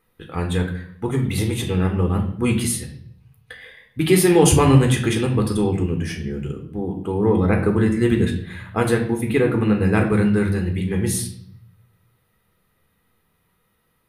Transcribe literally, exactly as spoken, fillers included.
Ancak bugün bizim için önemli olan bu ikisi. Bir kesimi Osmanlı'nın çıkışının batıda olduğunu düşünüyordu. Bu doğru olarak kabul edilebilir. Ancak bu fikir akımının neler barındırdığını bilmemiz